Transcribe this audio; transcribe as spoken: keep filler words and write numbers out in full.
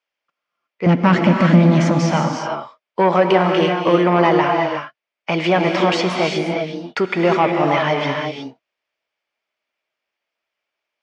La barque a terminé son sort. Au regain gai, au long lala, elle vient de trancher sa vie, toute l'Europe en est ravie.